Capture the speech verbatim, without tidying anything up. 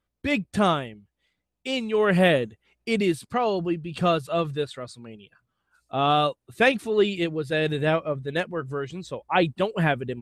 big time in your head, it is probably because of this WrestleMania. Uh, thankfully, it was edited out of the network version, so I don't have it in